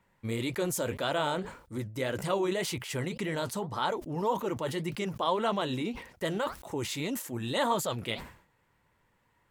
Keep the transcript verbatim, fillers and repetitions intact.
American सरकारान विद्यार्थ्यांवयल्या शिक्षणीक रिणाचो भार उणो करपाचे दिकेन पावलां मारलीं तेन्ना खोशयेन फुल्लें हांव सामकें.